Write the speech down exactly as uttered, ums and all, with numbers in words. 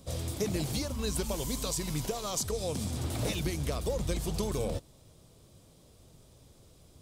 en el viernes de palomitas ilimitadas con El Vengador del Futuro.